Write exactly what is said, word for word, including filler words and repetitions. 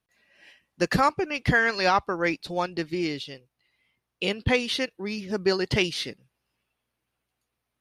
The company currently operates one division: inpatient rehabilitation.